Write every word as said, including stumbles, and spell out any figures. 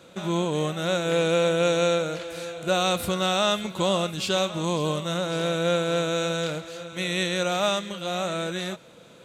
شبونه دفنم کن شبونه میرم غریب